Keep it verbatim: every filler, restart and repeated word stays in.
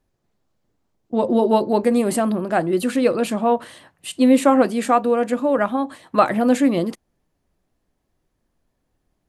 我我我我跟你有相同的感觉，就是有的时候因为刷手机刷多了之后，然后晚上的睡眠就